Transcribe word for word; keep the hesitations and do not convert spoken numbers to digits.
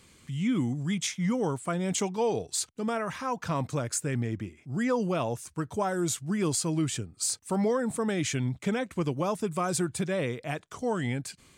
you reach your financial goals, no matter how complex they may be. Real wealth requires real solutions. For more information, connect with a wealth advisor today at Corient.